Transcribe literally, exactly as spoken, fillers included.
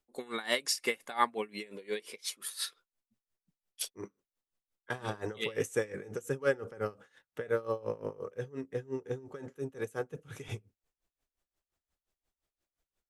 con la ex que estaban volviendo. Yo dije, chus. Ah, no Eh, puede ser. Entonces, bueno, pero, pero es un, es un, es un cuento interesante porque